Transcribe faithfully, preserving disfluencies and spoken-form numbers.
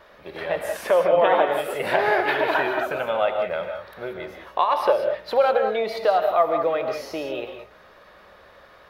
video. That's so nice. Yeah, you just do cinema like, you know, movies. Awesome. So what other new stuff are we going to see